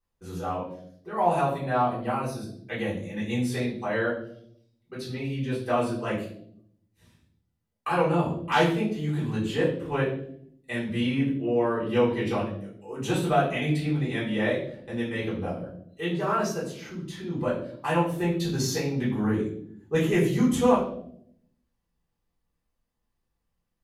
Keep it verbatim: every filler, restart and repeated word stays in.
was out. They're all healthy now, and Giannis is, again, an insane player, but to me, he just does it like I don't know. I think that you can legit put Embiid or Jokic on o just about any team in the NBA and then make 'em better. And Giannis, that's true too, but I don't think to the same degree. Like, if you took